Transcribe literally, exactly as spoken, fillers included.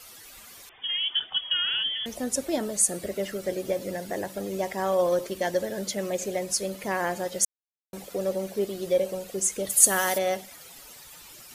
Nel senso, poi a me è sempre piaciuta l'idea di una bella famiglia caotica, dove non c'è mai silenzio in casa, c'è sempre qualcuno con cui ridere, con cui scherzare.